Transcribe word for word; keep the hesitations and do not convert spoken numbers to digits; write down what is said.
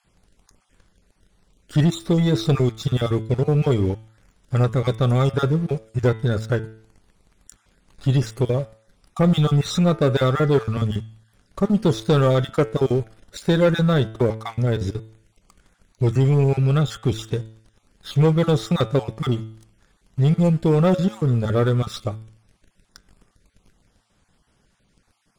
キリストイエスのうちにあるこの思いをあなた方の間でも抱きなさい。キリストは神の見姿であられるのに、神としてのあり方を捨てられないとは考えず、ご自分を虚しくして、しもべの姿をとり、人間と同じようになられました。